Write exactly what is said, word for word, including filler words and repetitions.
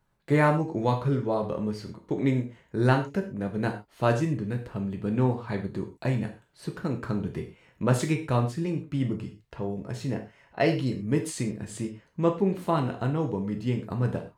ꯀꯌꯥꯃꯨꯛ ꯋꯥꯈꯜ ꯋꯥꯕ ꯑꯃꯁꯨꯡ ꯄꯨꯛꯅꯤꯡ ꯂꯥꯡꯇꯛꯅꯕꯅ ꯐꯥꯖꯤꯟꯗꯨꯅ ꯊꯝꯂꯤꯕꯅꯣ ꯍꯥꯏꯕꯗꯨ ꯑꯩꯅ ꯁꯨꯛꯈꯪ ꯈꯪꯂꯨꯗꯦ꯫ ꯃꯁꯤꯒꯤ ꯀꯥꯎꯟꯁꯦꯂꯤꯡ ꯄꯤꯕꯒꯤ ꯊꯧꯑꯣꯡ ꯑꯁꯤꯅ ꯑꯩꯒꯤ ꯃꯤꯠꯁꯤꯡ ꯑꯁꯤ ꯃꯄꯨꯡ ꯐꯥꯅ ꯑꯅꯧꯕ ꯃꯤꯠꯌꯦꯡ ꯑꯃꯗ